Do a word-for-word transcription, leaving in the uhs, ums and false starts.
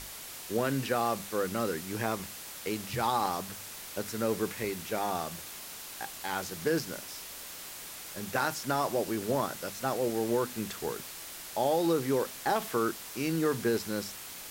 one job for another. You have a job that's an overpaid job as a business. And that's not what we want. That's not what we're working towards. All of your effort in your business